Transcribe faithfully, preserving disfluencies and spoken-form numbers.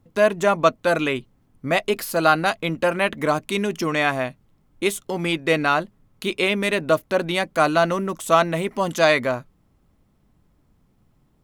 ਬਿਹਤਰ ਜਾਂ ਬਦਤਰ ਲਈ, ਮੈਂ ਇੱਕ ਸਾਲਾਨਾ ਇੰਟਰਨੈੱਟ ਗ੍ਰਾਹਕੀ ਨੂੰ ਚੁਣਿਆ ਹੈ, ਇਸ ਉਮੀਦ ਦੇ ਨਾਲ ਕਿ ਇਹ ਮੇਰੇ ਦਫ਼ਤਰ ਦੀਆਂ ਕਾਲਾਂ ਨੂੰ ਨੁਕਸਾਨ ਨਹੀਂ ਪਹੁੰਚਾਏਗਾ।